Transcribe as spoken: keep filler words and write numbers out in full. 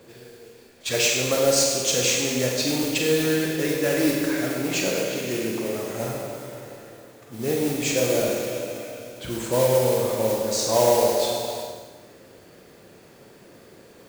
چشم من است و چشم یتیم که ای دریغ هم می شود که گریه کنم هم نمی شود. طوفان حادثات